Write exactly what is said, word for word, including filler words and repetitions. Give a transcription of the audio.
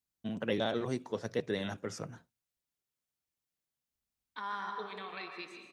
regalos y cosas que te den las personas. Ah, uy, no, re difícil.